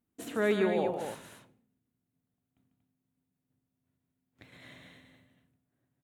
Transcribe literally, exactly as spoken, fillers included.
throw you off.